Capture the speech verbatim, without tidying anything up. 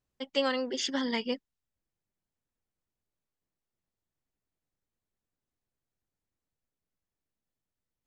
Acting অনেক বেশি ভালো লাগে।